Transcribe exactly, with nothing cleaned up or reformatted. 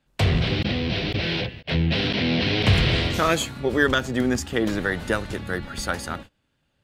Taj, what we're about to do in this cage is a very delicate, very precise op.